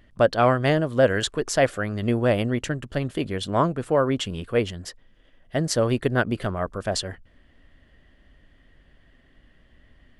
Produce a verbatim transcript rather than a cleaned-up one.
But our man of letters quit ciphering the new way and returned to plain figures long before reaching equations, and so he could not become our professor.